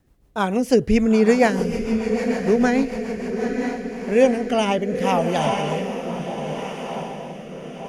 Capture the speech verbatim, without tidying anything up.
อ่านหนังสือพิมพ์นี้หรือยังรู้ไหมเรื่องนั้นกลายเป็นข่าวใหญ่